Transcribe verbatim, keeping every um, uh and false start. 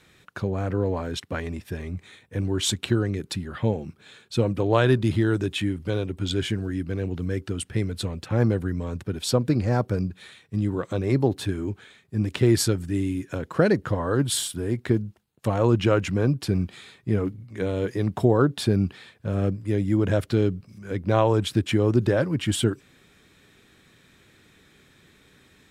collateralized by anything, and we're securing it to your home. So I'm delighted to hear that you've been in a position where you've been able to make those payments on time every month. But if something happened and you were unable to, in the case of the uh, credit cards, they could file a judgment and, you know, uh, in court, and, uh, you know, you would have to acknowledge that you owe the debt, which you certainly